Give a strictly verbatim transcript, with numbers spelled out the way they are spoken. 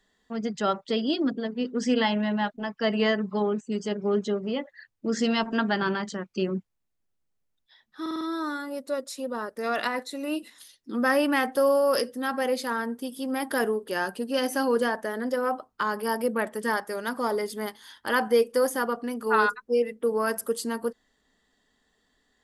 मुझे जॉब चाहिए, मतलब कि उसी लाइन में मैं अपना करियर गोल, फ्यूचर गोल जो भी है उसी में अपना बनाना चाहती हूँ। हाँ, ये तो अच्छी बात है। और एक्चुअली भाई मैं तो इतना परेशान थी कि मैं करूँ क्या, क्योंकि ऐसा हो जाता है ना जब आप आगे आगे बढ़ते जाते हो ना कॉलेज में, और आप देखते हो सब अपने गोल्स हाँ। के टुवर्ड्स कुछ ना कुछ